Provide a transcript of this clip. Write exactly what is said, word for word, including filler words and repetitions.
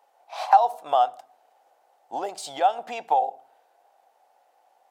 Health Month links young people